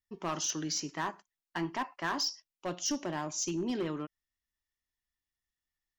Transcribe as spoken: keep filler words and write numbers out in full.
L'import sol·licitat en cap cas pot superar els cinc mil euros.